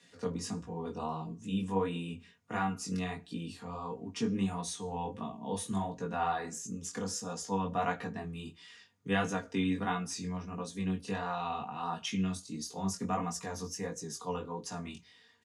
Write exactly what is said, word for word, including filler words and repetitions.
to by som povedal, vývoji v rámci nejakých uh, učebných osôb, osnov, teda aj skrz Slova Bar Academy, viac aktivít v rámci možno rozvinutia a činnosti Slovenskej barmanskej asociácie s kolegovcami.